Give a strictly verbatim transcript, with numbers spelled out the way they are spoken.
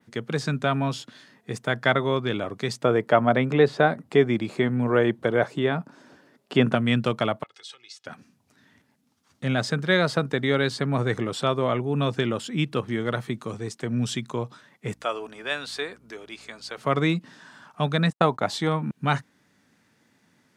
que presentamos está a cargo de la Orquesta de Cámara Inglesa que dirige Murray Peragia, quien también toca la parte solista. En las entregas anteriores hemos desglosado algunos de los hitos biográficos de este músico estadounidense de origen sefardí, aunque en esta ocasión, más